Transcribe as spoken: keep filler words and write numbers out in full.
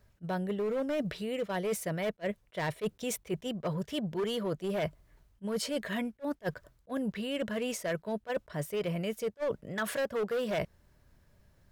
बंगलुरु में भीड़ वाले समय पर ट्रैफिक की स्थिति बहुत ही बुरी होती है। मुझे घंटों तक उन भीड़ भरी सड़कों पर फंसे रहने से तो नफरत हो गई है।